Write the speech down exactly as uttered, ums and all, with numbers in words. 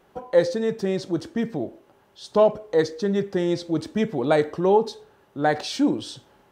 exchanging things with people. Stop exchanging things with people, like clothes, like shoes.